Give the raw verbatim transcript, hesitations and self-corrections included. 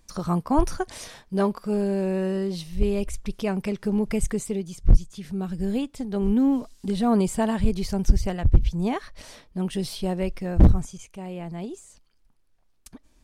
rencontre. Donc, euh, je vais expliquer en quelques mots qu'est-ce que c'est le dispositif Marguerite. Donc, nous, déjà, on est salariés du Centre social La Pépinière. Donc, je suis avec euh, Francisca et Anaïs.